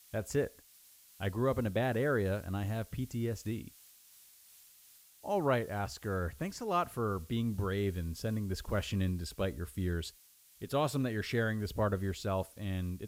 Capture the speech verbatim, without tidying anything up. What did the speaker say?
That's it. I grew up in a bad area and I have P T S D. All right, Asker. Thanks a lot for being brave and sending this question in despite your fears. It's awesome that you're sharing this part of yourself, and